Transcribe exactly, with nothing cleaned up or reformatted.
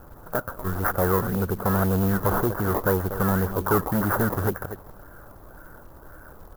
Tak, zostało niewykonane mimo posługi, zostało wykonane około pięćdziesiąt hektarów.